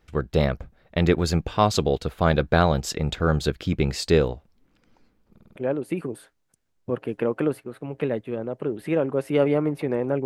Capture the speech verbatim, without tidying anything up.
were damp, and it was impossible to find a balance in terms of keeping still. A los hijos, porque creo que los hijos como que le ayudan a producir, algo así había mencionado en algún